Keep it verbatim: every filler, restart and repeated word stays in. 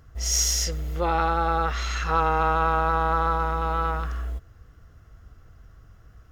Swaha.